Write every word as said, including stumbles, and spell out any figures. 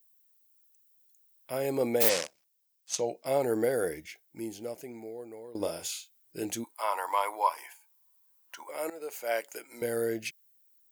I am a man, so honor marriage means nothing more nor less than to honor my wife, to honor the fact that marriage